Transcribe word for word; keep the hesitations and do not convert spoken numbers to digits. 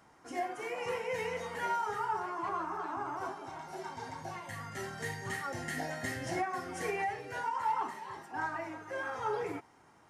向前呐，来到。